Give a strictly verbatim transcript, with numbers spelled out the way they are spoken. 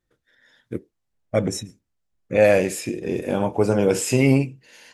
Eu- Sabe assim? É, esse, é uma coisa meio assim.